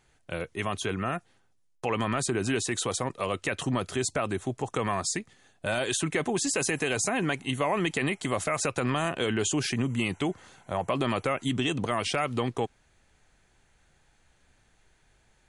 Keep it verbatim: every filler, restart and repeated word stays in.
euh, éventuellement. Pour le moment, cela dit, le C X soixante aura quatre roues motrices par défaut pour commencer. Euh, sous le capot aussi, c'est assez intéressant. Il va y avoir une mécanique qui va faire certainement euh, le saut chez nous bientôt. Euh, on parle d'un moteur hybride branchable, donc